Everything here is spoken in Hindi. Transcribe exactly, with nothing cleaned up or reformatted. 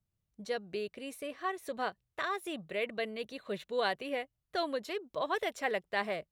जब बेकरी से हर सुबह ताज़ी ब्रेड बनने की खुशबू आती है तो मुझे बहुत अच्छा लगता है।